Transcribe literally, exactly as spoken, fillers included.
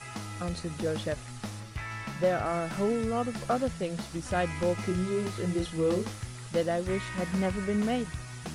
answered Joseph. There are a whole lot of other things beside balkan mules in this world that I wish had never been made.